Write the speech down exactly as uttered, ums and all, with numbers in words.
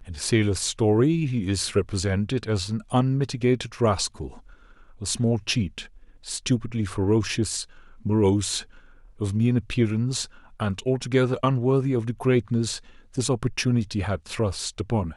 In the sailor's story, he is represented as an unmitigated rascal, a small cheat, stupidly ferocious, morose, of mean appearance, and altogether unworthy of the greatness this opportunity had thrust upon